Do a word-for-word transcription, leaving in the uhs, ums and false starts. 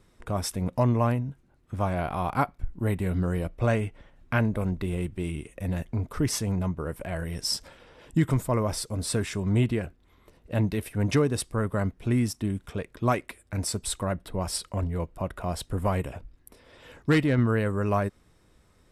Casting online via our app, Radio Maria Play, and on D A B in an increasing number of areas. You can follow us on social media. And if you enjoy this program, please do click like and subscribe to us on your podcast provider. Radio Maria relies